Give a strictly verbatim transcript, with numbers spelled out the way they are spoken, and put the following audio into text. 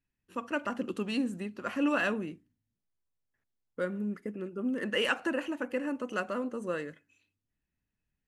الفقرة بتاعت الأتوبيس دي بتبقى حلوة قوي. فمن كانت من ضمن، انت ايه أكتر رحلة فاكرها انت طلعتها وانت صغير؟